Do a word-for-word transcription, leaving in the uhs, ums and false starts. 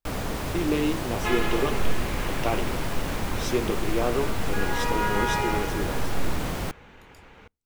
Finley nació en Toronto, Ontario, siendo criado en el extremo oeste de la ciudad.